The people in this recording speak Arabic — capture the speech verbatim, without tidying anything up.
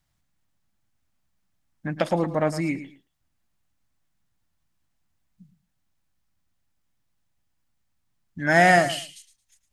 منتخب البرازيل. ماشي.